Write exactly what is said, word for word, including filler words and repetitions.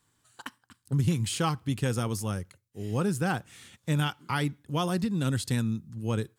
being shocked because I was like, what is that? And I, I, while I didn't understand what it